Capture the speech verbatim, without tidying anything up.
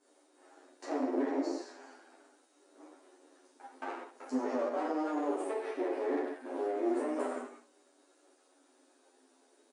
ten degrees. We have one level fixture here, and we're using